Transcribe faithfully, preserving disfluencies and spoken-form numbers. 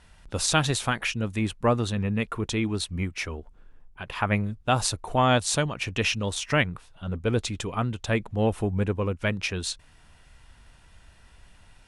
The satisfaction of these brothers in iniquity was mutual, at having thus acquired so much additional strength and ability to undertake more formidable adventures.